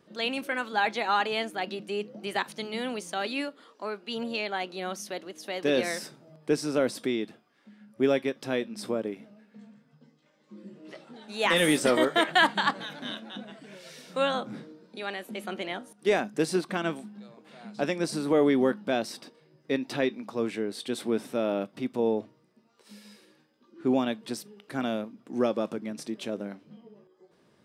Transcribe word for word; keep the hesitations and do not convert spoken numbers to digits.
Playing in front of larger audience like you did this afternoon, we saw you, or being here like, you know, sweat with sweat this, with your... This is our speed. We like it tight and sweaty. Yeah. Interview's over. Well, you want to say something else? Yeah, this is kind of... I think this is where we work best, in tight enclosures, just with uh, people who want to just kind of rub up against each other.